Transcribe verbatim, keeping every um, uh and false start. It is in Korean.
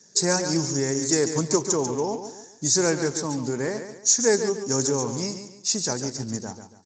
재앙 이후에 이제 본격적으로 이스라엘 백성들의 출애굽 여정이 시작이 됩니다.